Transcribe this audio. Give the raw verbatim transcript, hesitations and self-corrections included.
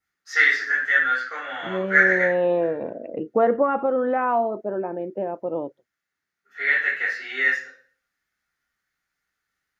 Sí, sí te entiendo, es como, fíjate que, Eh, el cuerpo va por un lado, pero la mente va por otro. fíjate que así es,